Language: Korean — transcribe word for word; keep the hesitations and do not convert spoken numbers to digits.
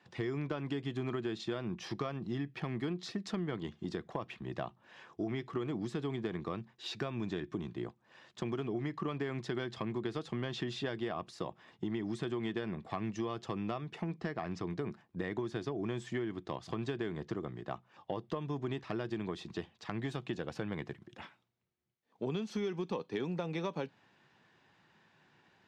대응 단계 기준으로 제시한 주간 일평균 칠천 명이 이제 코앞입니다. 오미크론이 우세종이 되는 건 시간 문제일 뿐인데요. 정부는 오미크론 대응책을 전국에서 전면 실시하기에 앞서 이미 우세종이 된 광주와 전남, 평택, 안성 등 네 곳에서 오는 수요일부터 선제 대응에 들어갑니다. 어떤 부분이 달라지는 것인지 장규석 기자가 설명해 드립니다. 오는 수요일부터 대응 단계가 발